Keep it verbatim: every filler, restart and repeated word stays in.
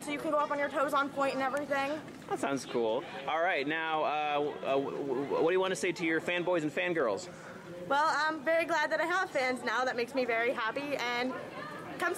So you can go up on your toes on point and everything. That sounds cool. All right, now, uh, uh, what do you want to say to your fanboys and fangirls? Well, I'm very glad that I have fans now. That makes me very happy. And come